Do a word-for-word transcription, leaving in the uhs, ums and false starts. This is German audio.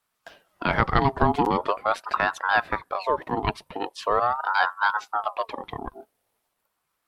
Er hat alle Kontinente größtenteils mehrfach besucht und Expeditionen in allen Ernsten und Bedeutungen.